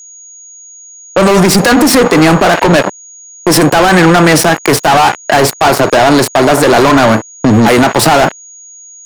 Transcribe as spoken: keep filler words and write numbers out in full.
Cuando los visitantes se detenían para comer, se sentaban en una mesa que estaba a espaldas, te daban las espaldas de la lona, güey, uh-huh. ahí en la posada.